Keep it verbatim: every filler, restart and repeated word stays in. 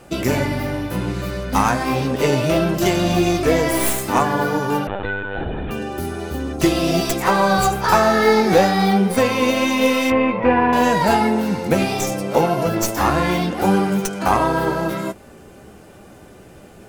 Eine jede Frau geht auf allen Wegen mit und ein und aus.